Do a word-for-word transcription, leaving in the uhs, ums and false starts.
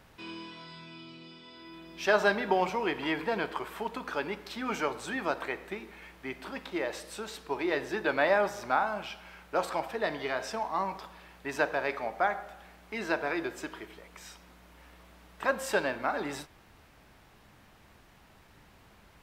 Chers amis, bonjour et bienvenue à notre photo chronique qui aujourd'hui va traiter des trucs et astuces pour réaliser de meilleures images lorsqu'on fait la migration entre les appareils compacts et les appareils de type réflexe. Traditionnellement, les